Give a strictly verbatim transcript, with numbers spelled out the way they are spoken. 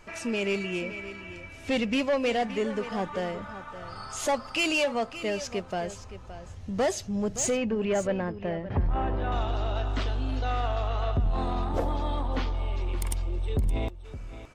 मेरे लिए, फिर भी वो मेरा दिल दुखाता है। सबके लिए वक्त है उसके पास, बस मुझसे ही दूरियां बनाता है।